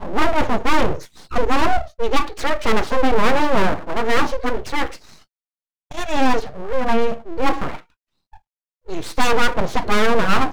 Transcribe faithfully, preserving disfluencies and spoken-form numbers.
a wonderful thing. And then you get to church on a Sunday morning or whenever else you come to church, it is really different. You stand up and sit down, all